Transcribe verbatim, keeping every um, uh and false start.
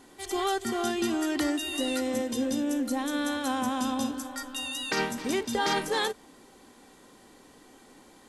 Good for you to settle down. It doesn't